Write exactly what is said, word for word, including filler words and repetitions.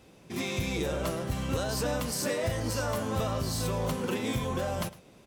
Les encens amb el somriure.